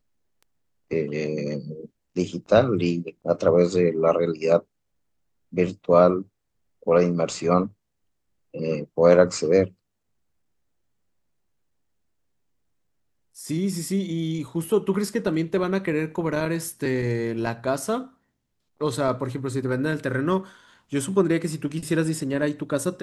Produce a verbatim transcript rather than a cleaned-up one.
eh, digital y a través de la realidad virtual o la inmersión eh, poder acceder. Sí, sí, sí. Y justo, ¿tú crees que también te van a querer cobrar este la casa? O sea, por ejemplo, si te venden el terreno, yo supondría que si tú quisieras diseñar ahí tu casa,